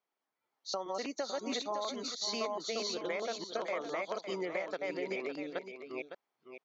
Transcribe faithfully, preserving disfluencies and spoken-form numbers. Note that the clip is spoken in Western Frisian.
Sa'n tritich húshâldens sieten sonder wetter en noch in de wetter binne.